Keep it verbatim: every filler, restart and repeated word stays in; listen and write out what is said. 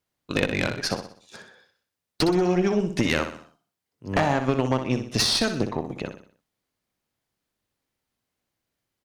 ledningar liksom. Då gör det ont igen. Mm. Även om man inte känner komikern.